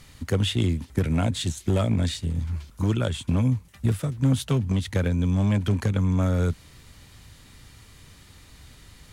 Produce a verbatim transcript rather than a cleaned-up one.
Cam și cârnat și slană și gulaș, nu? Eu fac non-stop mișcare. În momentul în care mă